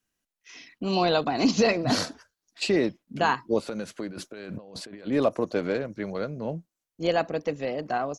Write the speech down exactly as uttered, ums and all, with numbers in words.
Nu mă uit la bani, exact, da. Ce da. poți să ne spui despre nou serial? E la ProTV, în primul rând, nu? E la ProTV, da, o